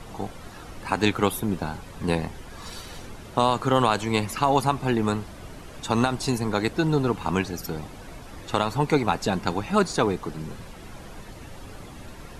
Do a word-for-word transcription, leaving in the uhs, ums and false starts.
있고 다들 그렇습니다. 예. 어, 그런 와중에 사오삼팔님은 전 남친 생각에 뜬 눈으로 밤을 샜어요. 저랑 성격이 맞지 않다고 헤어지자고 했거든요.